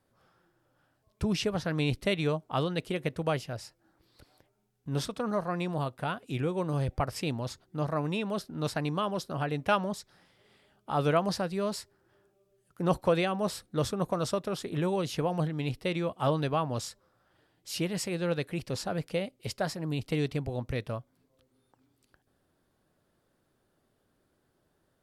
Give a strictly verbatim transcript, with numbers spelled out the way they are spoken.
Tú llevas al ministerio a donde quiera que tú vayas. Nosotros nos reunimos acá y luego nos esparcimos. Nos reunimos, nos animamos, nos alentamos, adoramos a Dios, nos codeamos los unos con los otros y luego llevamos el ministerio a donde vamos. Si eres seguidor de Cristo, ¿sabes qué? Estás en el ministerio de tiempo completo.